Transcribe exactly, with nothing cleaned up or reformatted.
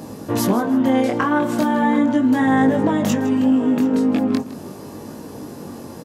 One day I'll find the man of my dreams.